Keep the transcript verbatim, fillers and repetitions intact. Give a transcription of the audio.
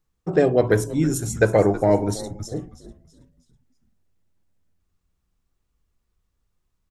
Tem alguma pesquisa? Você se deparou com algo desse tipo assim?